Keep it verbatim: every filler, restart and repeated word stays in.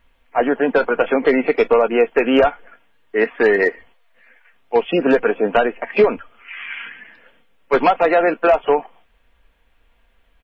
Hay otra interpretación que dice que todavía este día es eh, posible presentar esa acción. Pues más allá del plazo,